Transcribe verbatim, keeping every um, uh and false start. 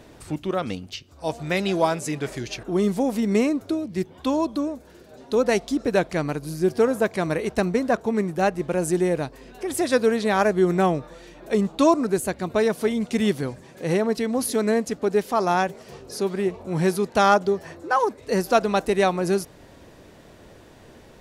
futuramente. Of many ones in the future. O envolvimento de todo toda a equipe da Câmara, dos diretores da Câmara e também da comunidade brasileira, que ele seja de origem árabe ou não, em torno dessa campanha foi incrível. É realmente emocionante poder falar sobre um resultado, não resultado material, mas resultado